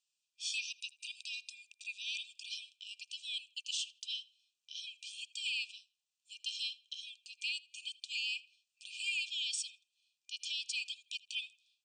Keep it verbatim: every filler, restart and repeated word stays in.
ह्यः पत्रं दातुं त्रिवारं गृहम् आगतवान् इति श्रुत्वा अहं भीता एव, यतः अहं गते दिनद्वये गृहे एव आसम्। तथा च इदं पत्रं